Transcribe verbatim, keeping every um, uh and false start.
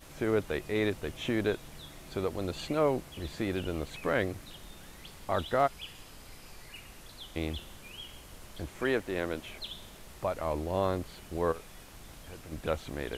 to it, they ate it, they chewed it, so that when the snow receded in the spring, our gut and free of damage, but our lawns were had been decimated.